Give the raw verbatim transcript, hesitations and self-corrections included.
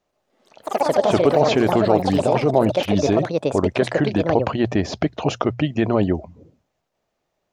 Ce potentiel est aujourd'hui largement utilisé pour le calcul des propriétés spectroscopiques des noyaux.